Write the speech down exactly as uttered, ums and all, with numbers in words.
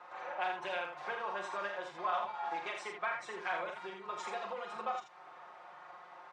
And uh, Biddle has got it as well. He gets it back to Howarth, who looks to get the ball into the box.